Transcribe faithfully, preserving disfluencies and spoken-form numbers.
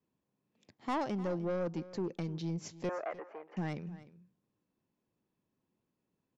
How in the world did two engines fail at the same time?